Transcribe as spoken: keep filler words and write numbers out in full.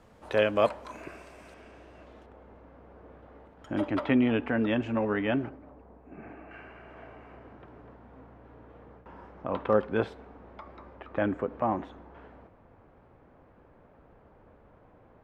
Tab up. And continue to turn the engine over again. I'll torque this to ten foot-pounds.